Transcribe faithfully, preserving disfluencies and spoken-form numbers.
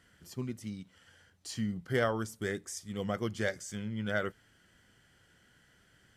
opportunity to pay our respects. You know, Michael Jackson, you know, had a